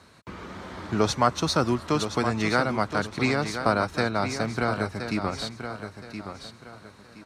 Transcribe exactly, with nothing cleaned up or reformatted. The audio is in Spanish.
Los machos adultos Los pueden machos llegar a matar crías para hacer las hembras receptivas.